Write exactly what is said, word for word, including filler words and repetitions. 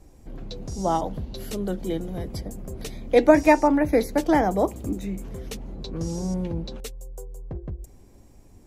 Wow, সুন্দর clean হয়েছে। এরপর কি আপু আমরা ফেস প্যাক লাগাবো? জি।